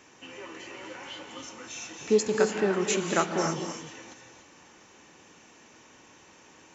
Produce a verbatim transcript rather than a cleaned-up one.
песня как приручить дракона